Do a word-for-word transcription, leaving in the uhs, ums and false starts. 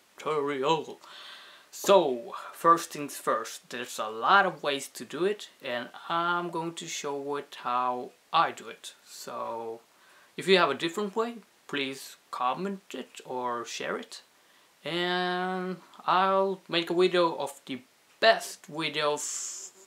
tutorial. So, first things first, there's a lot of ways to do it, and I'm going to show it how I do it. So, if you have a different way, please comment it or share it, and I'll make a video of the best videos